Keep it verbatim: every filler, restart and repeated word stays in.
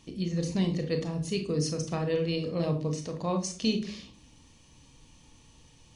izvrsnoj interpretaciji koju su ostvarili Leopold Stokowski